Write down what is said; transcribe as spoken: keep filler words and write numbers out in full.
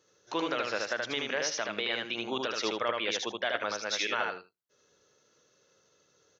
Cadascun dels estats membres també han tingut el seu propi escut d'armes nacional.